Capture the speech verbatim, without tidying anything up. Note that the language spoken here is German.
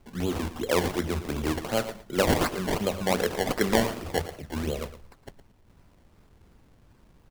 Nur durch die Ausbildung belegt hat, lautet es nochmal etwas gemäßigter probieren.